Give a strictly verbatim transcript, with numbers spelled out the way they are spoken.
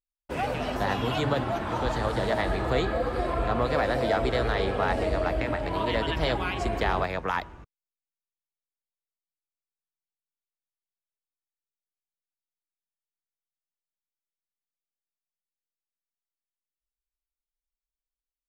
Tại Thành phố Hồ Chí Minh chúng tôi sẽ hỗ trợ giao hàng miễn phí. Cảm ơn các bạn đã theo dõi video này và hẹn gặp lại các bạn ở những video tiếp theo. Xin chào và hẹn gặp lại.